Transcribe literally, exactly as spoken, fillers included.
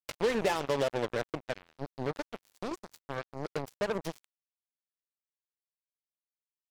bring down the level of their competitors. Look at the instead of just